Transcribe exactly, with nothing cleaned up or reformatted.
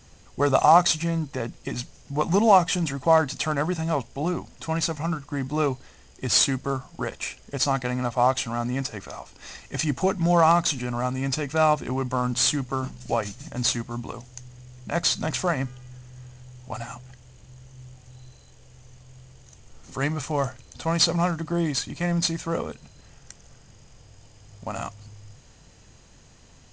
where the oxygen that is, what little oxygen is required to turn everything else blue, twenty-seven hundred degree blue, is super rich. It's not getting enough oxygen around the intake valve. If you put more oxygen around the intake valve, it would burn super white and super blue. Next, next frame. One out. Frame before, twenty-seven hundred degrees. You can't even see through it. One out.